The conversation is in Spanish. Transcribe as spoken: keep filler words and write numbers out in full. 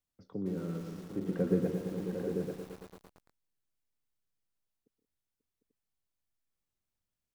Las comidas típicas de allá.